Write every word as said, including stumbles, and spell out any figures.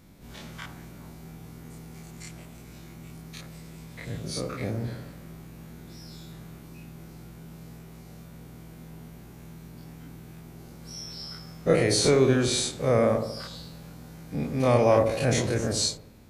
Crank this up again. Okay, so there's uh, not a lot of potential difference